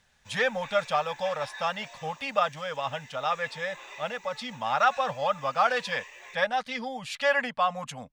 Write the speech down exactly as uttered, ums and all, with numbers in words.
જે મોટર ચાલકો રસ્તાની ખોટી બાજુએ વાહન ચલાવે છે અને પછી મારા પર હોર્ન વગાડે છે, તેનાથી હું ઉશ્કેરણી પામું છું.